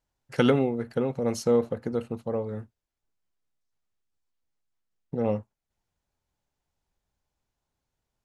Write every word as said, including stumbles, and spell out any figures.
بيتكلموا بيتكلموا فرنساوي فكده في الفراغ يعني. اه.